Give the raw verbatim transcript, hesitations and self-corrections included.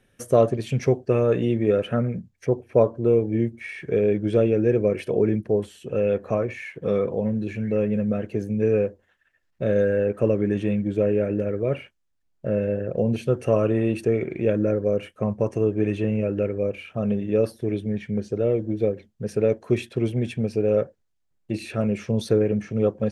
tatil için çok daha iyi bir yer. Hem çok farklı, büyük, e, güzel yerleri var. İşte Olimpos, e, Kaş. E, onun dışında yine merkezinde de e, kalabileceğin güzel yerler var. E, Onun dışında tarihi işte yerler var. Kamp atılabileceğin yerler var. Hani yaz turizmi için mesela güzel. Mesela kış turizmi için mesela hiç hani şunu severim, şunu yapmayı